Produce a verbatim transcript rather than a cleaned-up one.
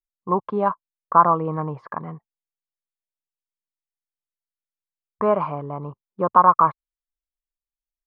Lukija Karoliina Niskanen. Perheelleni, jota rakastan.